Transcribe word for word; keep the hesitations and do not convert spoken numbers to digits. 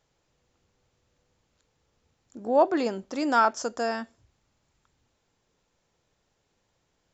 гоблин тринадцатая